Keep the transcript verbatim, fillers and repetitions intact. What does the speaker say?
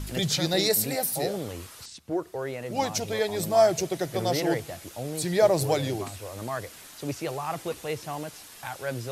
Причина есть следствие. Ой, что-то я не знаю, что-то как-то наша вот семья развалилась.